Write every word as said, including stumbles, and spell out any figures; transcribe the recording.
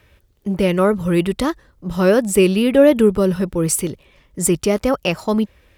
ডেনৰ ভৰি দুটা ভয়ত জেলিৰ দৰে দুৰ্বল হৈ পৰিছিল যেতিয়া তেওঁ এশ মিটাৰ